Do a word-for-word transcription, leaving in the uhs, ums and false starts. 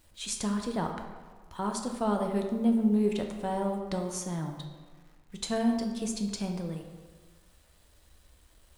She started up, past her father who had never moved at the veiled dull sound, returned and kissed him tenderly.